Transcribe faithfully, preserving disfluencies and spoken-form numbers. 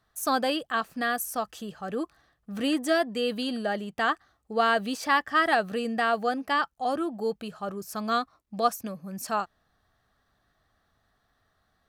सधैँ आफ्ना सखीहरू वृष, देवी ललिता वा विशाखा र वृन्दावनका अरू गोपीहरूसँग बस्नुहुन्छ।